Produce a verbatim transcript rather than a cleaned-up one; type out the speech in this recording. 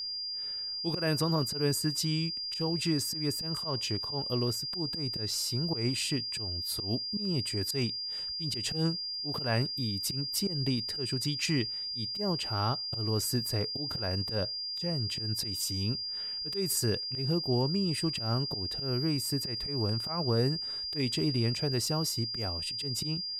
乌克兰总统泽伦斯基周日四月三号指控俄罗斯部队的行为是种族灭绝罪，并且称乌克兰已经建立特殊机制，以调查俄罗斯在乌克兰的战争罪行。而对此，联合国秘书长古特瑞斯在推文发文，对这一连串的消息表示震惊，